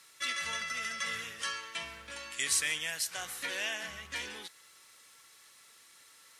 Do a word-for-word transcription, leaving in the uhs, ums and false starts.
de compreender que sem esta fé que nos